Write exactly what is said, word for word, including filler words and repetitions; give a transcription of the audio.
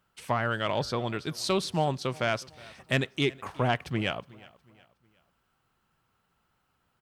firing on all cylinders. It's so small and so fast, and it cracked me up.